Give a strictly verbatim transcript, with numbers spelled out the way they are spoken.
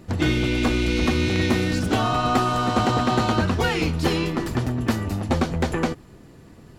He's not waiting.